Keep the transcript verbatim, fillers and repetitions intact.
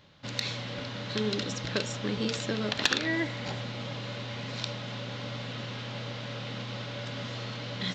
And just put some adhesive up here.